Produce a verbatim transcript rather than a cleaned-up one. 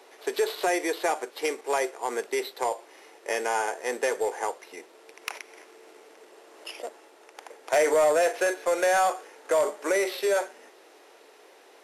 So just save yourself a template on the desktop, and uh, and that will help you. Sure. Hey, well, that's it for now. God bless you.